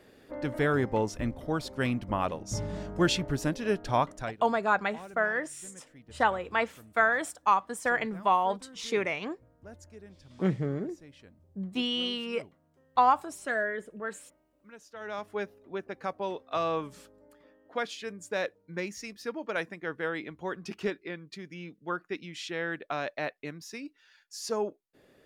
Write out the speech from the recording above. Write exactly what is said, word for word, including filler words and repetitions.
variables and coarse-grained models, where she presented a talk titled, oh my god, my first, Shelly, my first officer-involved shooting. Let's get into my mm-hmm. conversation. The officers were... I'm going to start off with, with a couple of questions that may seem simple, but I think are very important to get into the work that you shared uh, at I M S I. So